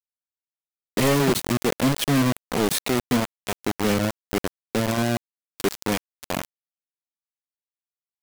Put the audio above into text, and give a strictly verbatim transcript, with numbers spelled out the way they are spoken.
The air was either entering or escaping out the wind with long, sustained sound.